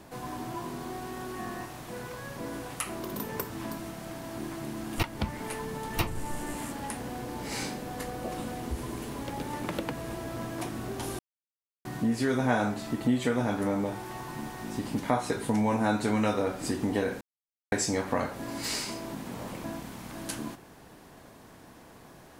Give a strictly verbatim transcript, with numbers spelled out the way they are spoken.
Use your other hand. You can use your other hand, remember. So you can pass it from one hand to another so you can get it facing upright.